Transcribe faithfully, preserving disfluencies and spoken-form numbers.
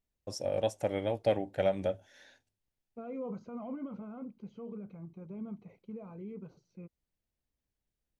راستر الراوتر والكلام ده. ايوه، بس انا عمري ما فهمت شغلك، يعني انت دايما بتحكي لي عليه بس